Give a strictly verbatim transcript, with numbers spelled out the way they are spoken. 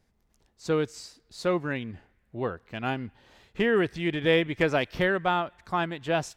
So it's sobering work, and I'm here with you today because I care about climate justice.